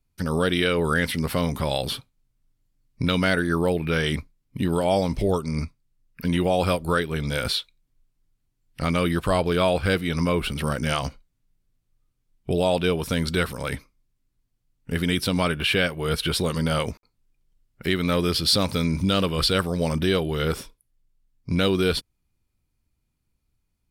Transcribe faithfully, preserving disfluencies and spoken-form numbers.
in a radio or answering the phone calls. No matter your role today, you were all important and you all helped greatly in this. I know you're probably all heavy in emotions right now. We'll all deal with things differently. If you need somebody to chat with, just let me know. Even though this is something none of us ever want to deal with, know this.